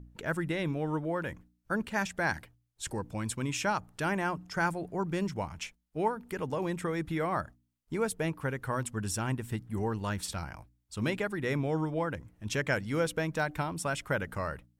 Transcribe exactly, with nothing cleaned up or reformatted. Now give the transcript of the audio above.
Every day more rewarding. Earn cash back. Score points when you shop, dine out, travel, or binge watch. Or get a low intro A P R. U S Bank credit cards were designed to fit your lifestyle. So make every day more rewarding and check out usbank.com slash credit card.